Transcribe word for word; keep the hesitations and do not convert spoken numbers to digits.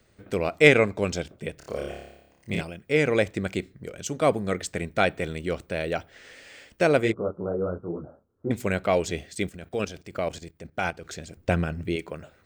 Tervetuloa Eeron konserttietkoille. Minä olen Eero Lehtimäki, Joensuun kaupunginorkesterin taiteellinen johtaja, ja tällä viikolla tulee Joensuun sinfoniakausi, sinfoniakonserttikausi sitten päätöksensä tämän viikon